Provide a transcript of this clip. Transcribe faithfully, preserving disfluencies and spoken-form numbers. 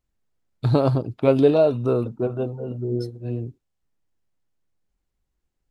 ¿Cuál de las dos? ¿Cuál de las dos? Sí.